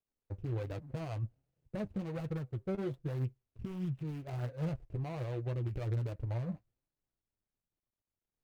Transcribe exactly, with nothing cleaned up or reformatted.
T Y dot com. That's going to wrap it up for Thursday. T G I F tomorrow. What are we talking about tomorrow?